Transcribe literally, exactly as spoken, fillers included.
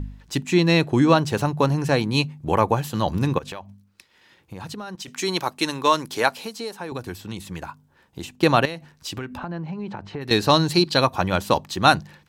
집주인의 고유한 재산권 행사이니 뭐라고 할 수는 없는 거죠. 하지만 집주인이 바뀌는 건 계약 해지의 사유가 될 수는 있습니다. 쉽게 말해 집을 파는 행위 자체에 대해선 세입자가 관여할 수 없지만